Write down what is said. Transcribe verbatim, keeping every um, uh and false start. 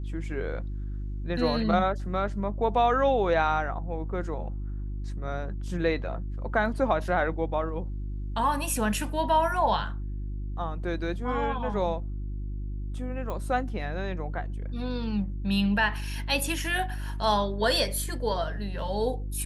就是那种什么嗯，什么什么锅包肉呀，然后各种什么之类的。我感觉最好吃还是锅包肉。哦，你喜欢吃锅包肉啊？嗯，对对，就是那哦。种就是那种酸甜的那种感觉。嗯，明白。哎，其实，呃，我也去过旅游，